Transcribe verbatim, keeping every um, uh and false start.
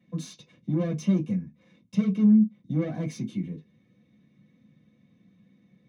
You are taken. Taken, you are executed.